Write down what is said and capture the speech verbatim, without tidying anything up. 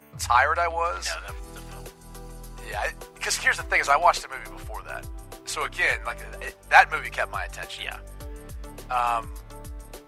tired I was. Yeah, that, that yeah. Because here's the thing: is I watched the movie before that, so again, like it, that movie kept my attention. Yeah. Um,